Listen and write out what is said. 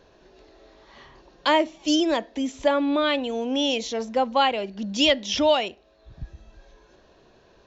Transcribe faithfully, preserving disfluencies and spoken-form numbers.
афина ты сама не умеешь разговаривать где джой